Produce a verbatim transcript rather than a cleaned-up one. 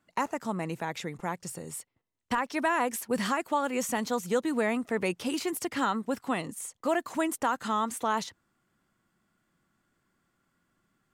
ethical manufacturing practices. Pack your bags with high-quality essentials you'll be wearing for vacations to come with Quince. Go to quince dot com slash